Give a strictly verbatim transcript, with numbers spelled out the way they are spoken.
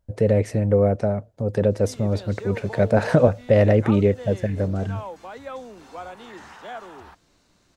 तेरा एक्सीडेंट हुआ था, वो तेरा चश्मा Quem उसमें venceu टूट रखा था। foi और पहला ही Galo पीरियड था शायद três, hamaरा। Nacional Bahia um, Guarani zero.